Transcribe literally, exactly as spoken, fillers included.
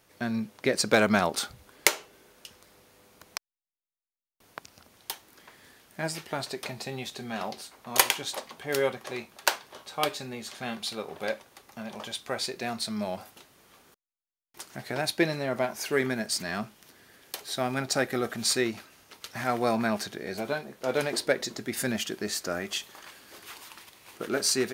and gets a better melt. As the plastic continues to melt, I'll just periodically tighten these clamps a little bit and it will just press it down some more. Okay, that's been in there about three minutes now, so I'm going to take a look and see how well melted it is. I don't, I don't expect it to be finished at this stage, but let's see if it